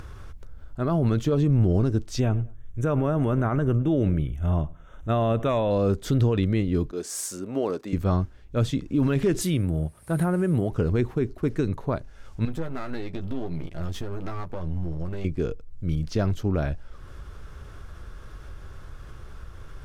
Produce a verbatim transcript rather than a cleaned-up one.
然后我们就要去磨那个浆，你知道吗？我们拿那个糯米啊，然后到村头里面有个石磨的地方，要去，我们也可以自己磨，但他那边磨可能会会会更快。我们就要拿了一个糯米，然后去让他帮我磨那个米浆出来。